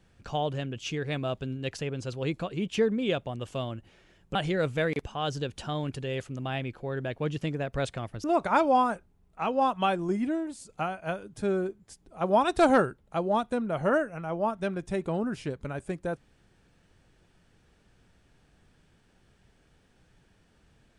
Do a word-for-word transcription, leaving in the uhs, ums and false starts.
called him to cheer him up, and Nick Saban says, well, he called, he cheered me up on the phone. But not hear a very positive tone today from the Miami quarterback. What did you think of that press conference? Look, I want I want my leaders uh, uh, to – I want it to hurt. I want them to hurt, and I want them to take ownership, and I think that's